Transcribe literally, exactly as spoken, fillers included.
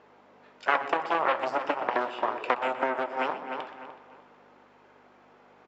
I'm thinking of visiting Malaysia. Can you go with me?